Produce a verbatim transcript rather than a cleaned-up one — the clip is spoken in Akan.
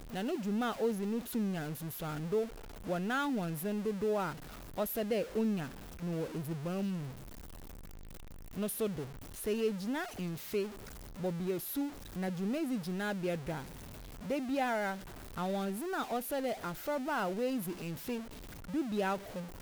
na no dwuma a ozi no tum nya nsusando wɔ na honzen dodo a ɔsɛdɛ onya no eziban mu no so do sɛ yegyina mfe bɔbiesu na dwumezi gyina biadra de biara awonzen a ɔsɛdɛ afraba a weizi mfe dubiako